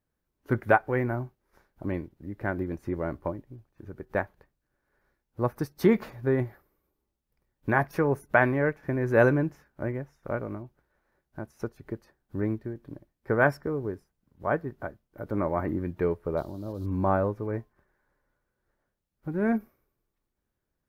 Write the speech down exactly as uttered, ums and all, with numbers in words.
Look that way now. I mean, you can't even see where I'm pointing, which is a bit daft. Loftus-Cheek, the natural Spaniard in his element, I guess. I don't know. That's such a good ring to it. Carrasco with, why did I, I don't know why he even dove for that one. That was miles away. But uh,